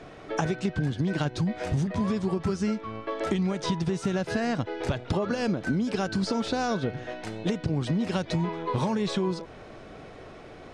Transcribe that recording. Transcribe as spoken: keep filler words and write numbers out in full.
Avec l'éponge Migratou, vous pouvez vous reposer. Une moitié de vaisselle à faire? Pas de problème, Migratou s'en charge. L'éponge Migratou rend les choses